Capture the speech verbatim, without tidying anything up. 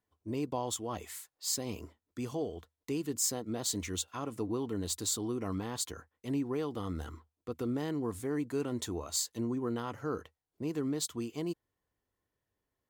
Nabal's wife, saying, Behold, David sent messengers out of the wilderness to salute our master, and he railed on them, but the men were very good unto us, and we were not hurt, neither missed we any.